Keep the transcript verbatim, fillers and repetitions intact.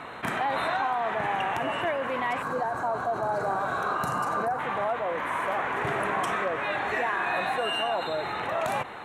That's called, uh, I'm sure it would be nice to do that called pro volleyball. I mean, actually volleyball would suck. Yeah. I'm so tall, but...